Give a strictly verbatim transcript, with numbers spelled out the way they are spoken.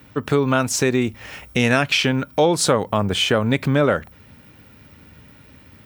Liverpool, Man City in action. Also on the show, Nick Miller